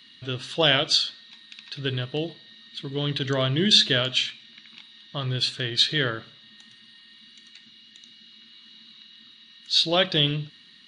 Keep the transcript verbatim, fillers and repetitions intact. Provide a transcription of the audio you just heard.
the flats to the nipple. So we're going to draw a new sketch on this face here. Selecting